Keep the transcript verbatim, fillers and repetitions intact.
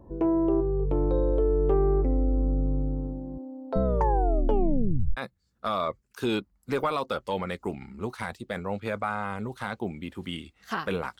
เอ่อคือเรียกว่าเราเติบโตมาในกลุ่มลูกค้าที่เป็นโรงพยาบาลลูกค้ากลุ่ม บี ทู บี เป็นหลัก